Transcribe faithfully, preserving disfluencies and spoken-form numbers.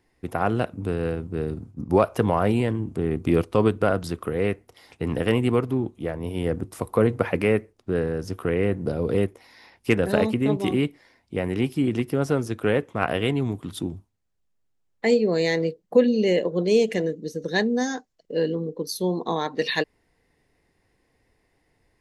بيتعلق ب... ب... بوقت معين، ب... بيرتبط بقى بذكريات، لان الاغاني دي برضو يعني هي بتفكرك بحاجات، بذكريات، باوقات كده. اه فاكيد انت طبعا. ايه يعني، ليكي ليكي مثلا ذكريات مع اغاني ام كلثوم. ايوه يعني كل اغنيه كانت بتتغنى آه، لام كلثوم او عبد الحليم.